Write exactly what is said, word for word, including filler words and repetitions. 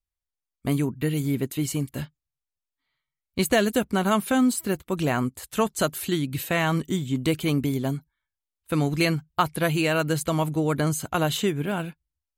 Men gjorde det givetvis inte. Istället öppnade han fönstret på glänt trots att flygfän yrde kring bilen. Förmodligen attraherades de av gårdens alla tjurar.